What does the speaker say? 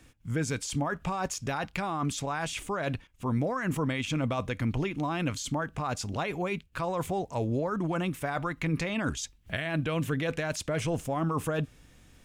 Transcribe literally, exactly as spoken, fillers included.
Visit smartpots.com slash Fred for more information about the complete line of SmartPots lightweight, colorful, award-winning fabric containers. And don't forget that special Farmer Fred